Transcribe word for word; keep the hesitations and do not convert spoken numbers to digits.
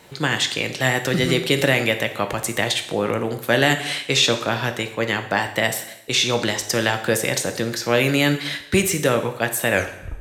másként. Lehet, hogy egyébként rengeteg kapacitást spórolunk vele, és sokkal hatékonyabbá tesz, és jobb lesz tőle a közérzetünk. Szóval én ilyen pici dolgokat szeretem